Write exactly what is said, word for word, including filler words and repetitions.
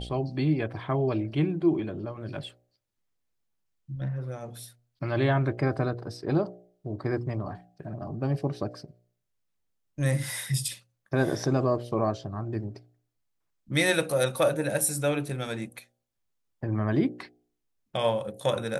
يصاب به يتحول جلده إلى اللون الأسود. ما هذا عبث. أنا ليه عندك كده تلات أسئلة وكده اتنين واحد، يعني أنا قدامي فرصة أكسب. ماشي. تلات أسئلة بقى بسرعة عشان عندي ميتنج. مين اللي القائد اللي أسس دولة المماليك؟ المماليك. اه القائد اللي